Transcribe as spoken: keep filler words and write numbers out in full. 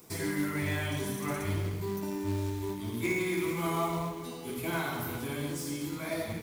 Gave them all the confidence he lacked.